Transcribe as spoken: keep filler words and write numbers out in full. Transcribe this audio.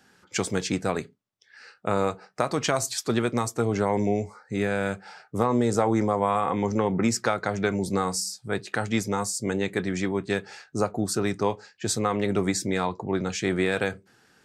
čo sme čítali. Táto časť stodevätnásteho žalmu je veľmi zaujímavá a možno blízka každému z nás. Veď každý z nás sme niekedy v živote zakúsili to, že sa nám niekto vysmial kvôli našej viere.